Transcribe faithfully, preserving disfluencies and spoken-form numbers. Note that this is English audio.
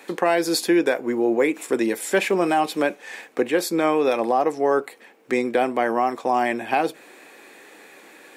Surprises too that we will wait for the official announcement, but just know that a lot of work being done by Ron Klein has